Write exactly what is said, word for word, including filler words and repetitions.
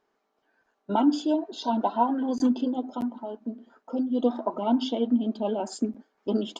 Manche scheinbar harmlosen Kinderkrankheiten können jedoch Organschäden hinterlassen, wenn nicht